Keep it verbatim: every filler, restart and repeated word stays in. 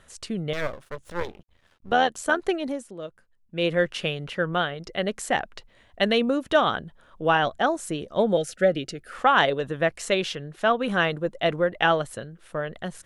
It's too narrow for three. But something in his look made her change her mind and accept, and they moved on, while Elsie, almost ready to cry with vexation, fell behind with Edward Allison for an escort.